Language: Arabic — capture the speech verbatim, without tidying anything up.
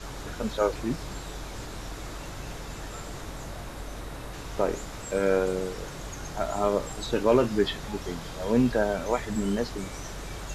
خمسة وعشرين. طيب أه هشغلك بشكل تاني. لو انت واحد من الناس اللي